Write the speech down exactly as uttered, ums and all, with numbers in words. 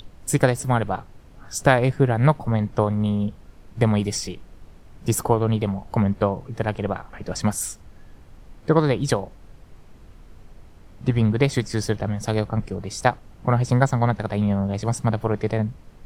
追加で質問あれば、スター F 欄のコメントにでもいいですし、ディスコードにでもコメントをいただければ回答します。ということで以上、リビングで集中するための作業環境でした。この配信が参考になった方、いいねをお願いします。まだフォローいただいて